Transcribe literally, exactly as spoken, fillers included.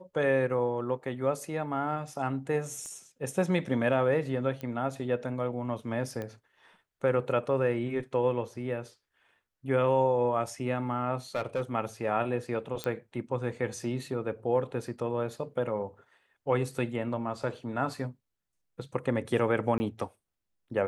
pero lo que yo hacía más antes, esta es mi primera vez yendo al gimnasio, ya tengo algunos meses, pero trato de ir todos los días. Yo hacía más artes marciales y otros e- tipos de ejercicio, deportes y todo eso, pero hoy estoy yendo más al gimnasio, pues porque me quiero ver bonito, ya